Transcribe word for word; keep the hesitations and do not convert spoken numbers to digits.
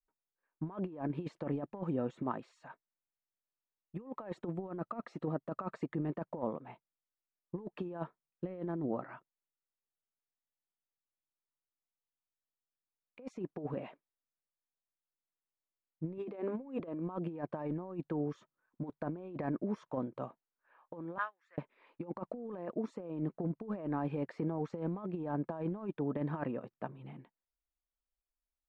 Magian historia Pohjoismaissa. Julkaistu vuonna kaksituhattakaksikymmentäkolme. Lukija Leena Nuora. Esipuhe. Niiden muiden magia tai noituus, mutta meidän uskonto, on lause, jonka kuulee usein, kun puheenaiheeksi nousee magian tai noituuden harjoittaminen.